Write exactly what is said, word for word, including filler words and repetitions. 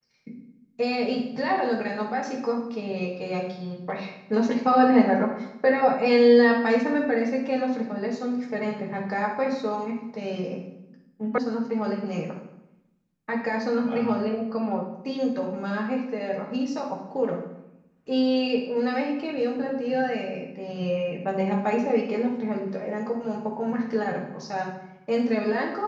Eh, y claro, los granos básicos que, que aquí, pues, los frijoles, el arroz, pero en la paisa me parece que los frijoles son diferentes. Acá, pues, son, este, pues, son los frijoles negros. Acá son los Ah, frijoles como tintos, más, este, rojizo, oscuro. Y una vez que vi un platillo de, de bandeja paisa, vi que los frijolitos eran como un poco más claros, o sea, entre blancos